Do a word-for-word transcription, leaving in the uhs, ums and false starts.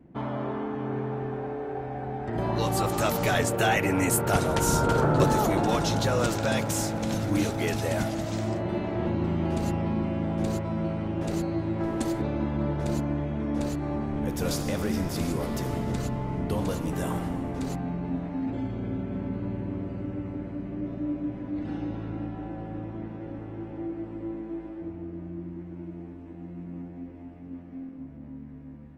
Lots of tough guys died in these tunnels. But if we watch each other's backs, we'll get there. I trust everything to you, Artyom. Don't let me down.